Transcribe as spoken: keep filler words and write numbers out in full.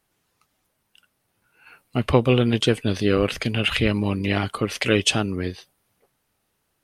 Mae pobl yn ei defnyddio wrth gynhyrchu amonia ac wrth greu tanwydd.